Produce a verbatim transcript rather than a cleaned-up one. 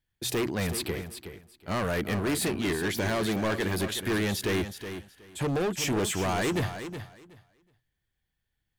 State landscape. All right, in recent years, the housing market has experienced a tumultuous ride.